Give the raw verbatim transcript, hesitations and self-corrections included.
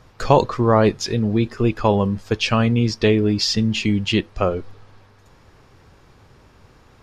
Kok writes in weekly column for Chinese daily Sinchu Jitpo.